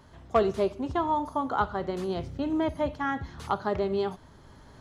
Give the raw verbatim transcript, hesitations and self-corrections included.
پلی‌تکنیک هنگ کنگ، آکادمی فیلم پکن، آکادمی